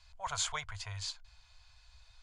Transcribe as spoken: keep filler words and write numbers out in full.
What a sweep it is.